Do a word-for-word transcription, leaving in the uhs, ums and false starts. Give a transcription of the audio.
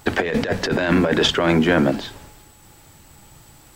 to pay a debt to them by destroying Germans.